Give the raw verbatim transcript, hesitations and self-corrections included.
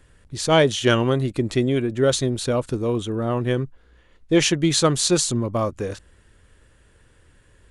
Besides, gentlemen," he continued, addressing himself to those around him, "there should be some system about this.